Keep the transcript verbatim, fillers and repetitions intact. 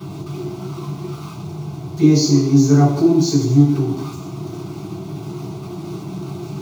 Песня из Рапунцель, YouTube.